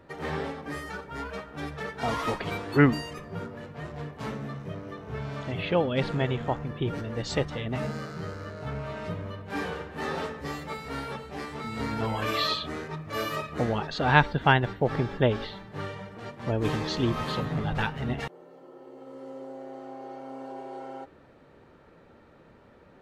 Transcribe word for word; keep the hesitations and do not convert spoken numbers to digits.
How fucking rude. There sure is many fucking people in this city, innit? Nice. Alright, so I have to find a fucking place where we can sleep or something like that, innit?